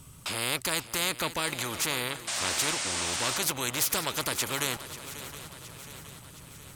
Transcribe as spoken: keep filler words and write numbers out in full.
हें काय तें कपाट घेवचें हाचेर उलोवपाकच भंय दिसता म्हाका ताचे कडेन.